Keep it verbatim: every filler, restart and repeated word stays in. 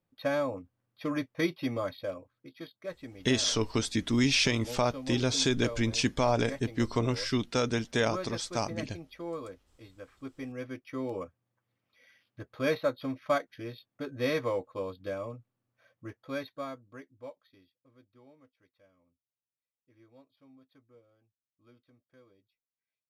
town to repeating myself. It's just getting me down. Esso costituisce infatti la sede principale e più conosciuta del teatro stabile. The place had some factories, but they've all closed down, replaced by brick boxes of a dormitory town. If you want somewhere to burn, loot and pillage,